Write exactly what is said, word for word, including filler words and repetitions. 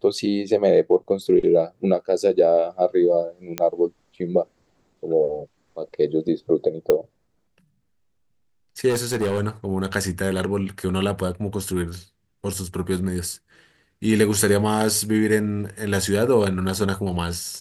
pronto sí se me dé por construir la- una casa allá arriba en un árbol chimba, como para que ellos disfruten y todo. Sí, eso sería bueno, como una casita del árbol que uno la pueda como construir por sus propios medios. ¿Y le gustaría más vivir en, en la ciudad o en una zona como más